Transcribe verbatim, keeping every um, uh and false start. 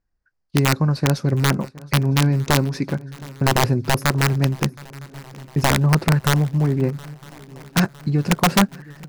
Llegué a conocer a su hermano en un evento de música. Me lo presentó formalmente. Y ¿sabes? Nosotros estábamos muy bien. Ah, y otra cosa